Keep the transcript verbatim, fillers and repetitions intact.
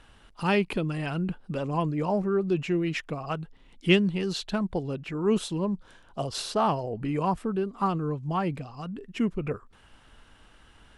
I command that on the altar of the Jewish God, in his temple at Jerusalem, a sow be offered in honor of my god, Jupiter."